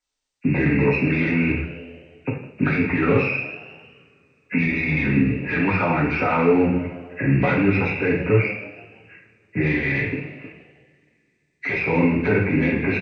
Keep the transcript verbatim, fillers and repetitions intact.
del dos mil veintidós y hemos avanzado en varios aspectos eh, que son pertinentes